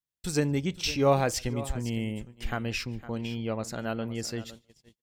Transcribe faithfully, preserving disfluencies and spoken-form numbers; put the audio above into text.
تو زندگی چیا هست که میتونی کمشون کنی، یا مثلا الان یه سری